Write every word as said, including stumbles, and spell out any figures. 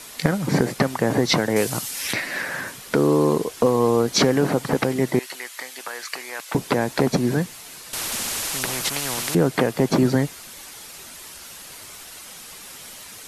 है ना, सिस्टम कैसे चढ़ेगा। तो चलो सबसे पहले देख लेते हैं कि भाई इसके लिए आपको क्या क्या चीज़ें भेजनी होंगी और क्या क्या चीज़ें